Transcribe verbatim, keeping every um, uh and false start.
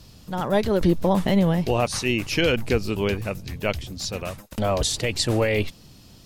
Not regular people, anyway. We'll have to see. It should, because of the way they have the deductions set up. No, it takes away